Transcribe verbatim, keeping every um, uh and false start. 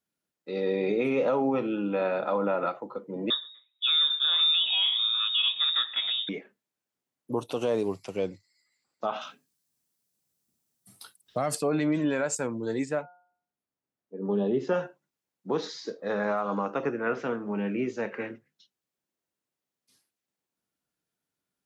ايه اول او لا لا فكك من دي. برتغالي برتغالي صح. تعرف تقول لي مين اللي رسم الموناليزا؟ الموناليزا بص آه على ما اعتقد ان رسم الموناليزا كان